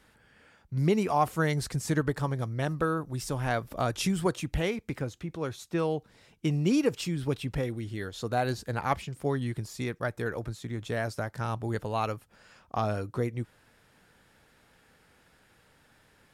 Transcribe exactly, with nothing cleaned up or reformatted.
Mini offerings, consider becoming a member. We still have uh, Choose What You Pay because people are still in need of Choose What You Pay, we hear. So that is an option for you. You can see it right there at open studio jazz dot com. But we have a lot of uh, great new